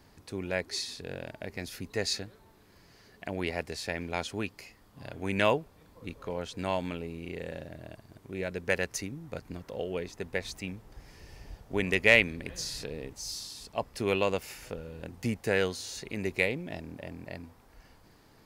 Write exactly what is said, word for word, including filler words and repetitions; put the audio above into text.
Two legs uh, against Vitesse, and we had the same last week. Uh, we know, because normally uh, we are the better team, but not always the best team win the game. It's uh, it's up to a lot of uh, details in the game, and, and, and